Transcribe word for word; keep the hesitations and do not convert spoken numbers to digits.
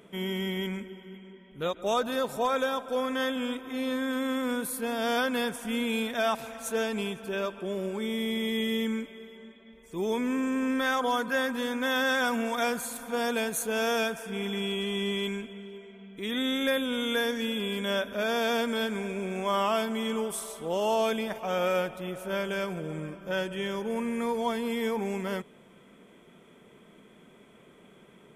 لقد خلقنا الإنسان في أحسن تقويم ثم رددناه أسفل سافلين إلا الذين آمنوا وعملوا الصالحات فلهم أجر غير ممنون.